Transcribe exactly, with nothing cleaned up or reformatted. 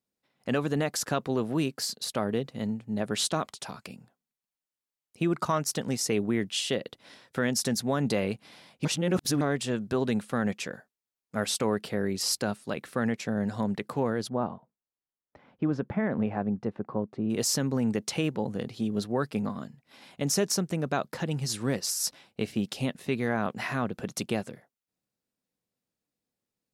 and over the next couple of weeks started and never stopped talking. He would constantly say weird shit. For instance, one day, he was in charge of building furniture. Our store carries stuff like furniture and home decor as well. He was apparently having difficulty assembling the table that he was working on, and said something about cutting his wrists if he can't figure out how to put it together.